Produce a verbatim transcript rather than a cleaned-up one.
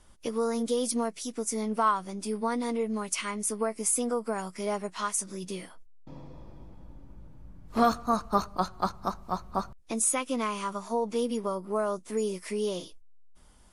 it will engage more people to involve and do one hundred more times the work a single girl could ever possibly do. And second, I have a whole Baby Wogue World three to create.